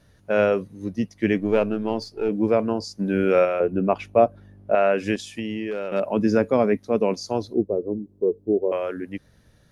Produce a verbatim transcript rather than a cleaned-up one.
Euh, vous dites que les gouvernances, euh, gouvernances ne, euh, ne marchent pas. Euh, je suis euh, en désaccord avec toi dans le sens où, par exemple, pour euh, le nucléaire,